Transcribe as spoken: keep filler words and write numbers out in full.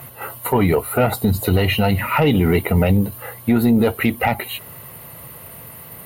For your first installation, I highly recommend using the prepackaged